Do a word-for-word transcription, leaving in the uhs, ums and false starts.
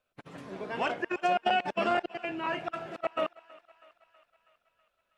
నాయకత్వం